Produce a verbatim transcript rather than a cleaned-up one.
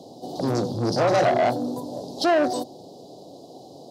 你你说的哪儿？就是。